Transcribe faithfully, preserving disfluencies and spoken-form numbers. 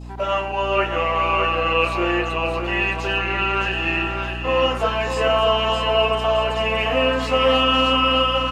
但我要随主的旨意，我在小草田上。